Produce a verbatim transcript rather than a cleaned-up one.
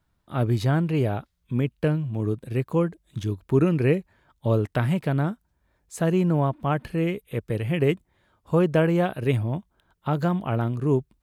ᱚᱵᱷᱤᱡᱟᱱ ᱨᱮᱭᱟᱜ ᱢᱤᱫᱴᱟᱝ ᱢᱩᱲᱩᱫ ᱨᱮᱠᱚᱨᱰ ᱡᱩᱜᱚᱯᱩᱨᱟᱱ ᱨᱮ ᱚᱞ ᱛᱟᱦᱮᱸ ᱠᱟᱱᱟ ᱾ ᱥᱟᱹᱨᱤ, ᱱᱚᱣᱟ ᱯᱟᱴᱷ ᱨᱮ ᱮᱯᱮᱨᱦᱮᱰᱮᱡ ᱦᱳᱭ ᱫᱟᱲᱮᱭᱟᱜ ᱨᱮᱦᱚᱸ ᱟᱜᱟᱢ ᱟᱲᱟᱝ ᱨᱩᱯ